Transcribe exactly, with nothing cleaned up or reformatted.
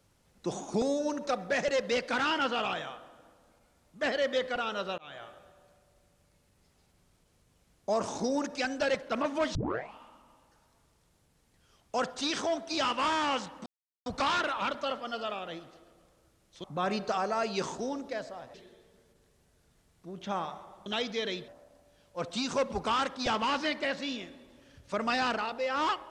तो खून का बहरे बेकरार नजर आया, बहरे बेकरार नजर आया, और खून के अंदर एक तमव्वुज और चीखों की आवाज, पुकार हर तरफ नजर आ रही थी। बारी ताला ये खून कैसा है पूछा, सुनाई दे रही, और चीखों पुकार की आवाजें कैसी हैं? फरमाया राबिया